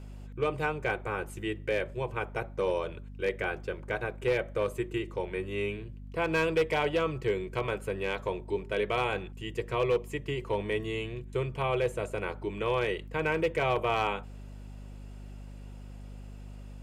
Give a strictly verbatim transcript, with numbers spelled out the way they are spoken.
รวมทั้งการประหารชีวิตแบบหัวพัดตัดตอนและการจำกัดหัดแคบต่อสิทธิของแม่หญิงท่านางได้กล่าวย้ำถึงคำมั่นสัญญาของกลุ่มตาลิบานที่จะเคารพสิทธิของแม่หญิงชนเผ่าและศาสนากลุ่มน้อยท่านางได้กล่าวว่า